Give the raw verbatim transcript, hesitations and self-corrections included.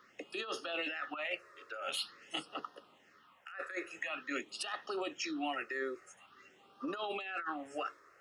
It feels better that way. It does. I think you got to do exactly what you want to do, no matter what.